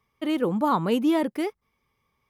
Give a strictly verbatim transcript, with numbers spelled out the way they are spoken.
ரொம்ப அமைதியா இருக்கு.